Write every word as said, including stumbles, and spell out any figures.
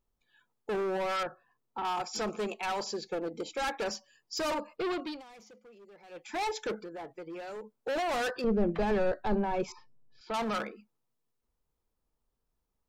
or uh, something else is going to distract us. So it would be nice if we either had a transcript of that video, or even better, a nice summary.